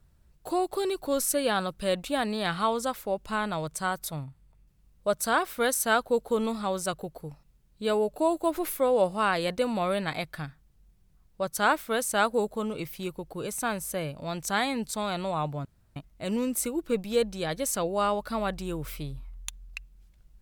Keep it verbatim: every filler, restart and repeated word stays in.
Kooko ne koosɛ yɛ anɔpa aduane a Hausafoɔ paa na wɔtaa tɔn. Wɔtaa frɛ saa kooko no Hausa koko. Yɛwɔ kooko foforɔ wɔ hɔ a yɛde mmɔre na ɛka. Wɔtaa frɛ saa kooko no efie koko esiane sɛ wɔntaa ntɔn ɛno wɔ abɔnten. Ɛno nti wopɛ bi adi a gye sɛ wo ara woka w'adeɛ wɔ fie.